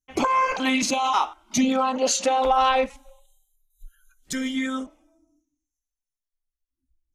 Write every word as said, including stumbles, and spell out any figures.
Lisa, do you understand life? Do you?